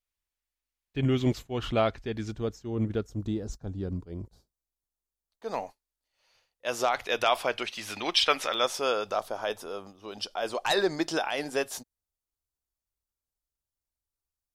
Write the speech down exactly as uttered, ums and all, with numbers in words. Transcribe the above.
den Lösungsvorschlag, der die Situation wieder zum Deeskalieren bringt. Genau. Er sagt, er darf halt durch diese Notstandserlasse, darf er halt äh, so in, also alle Mittel einsetzen,